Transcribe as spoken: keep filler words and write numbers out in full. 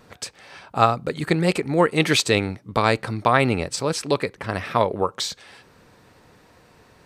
Uh, but you can make it more interesting by combining it. So let's look at kind of how it works.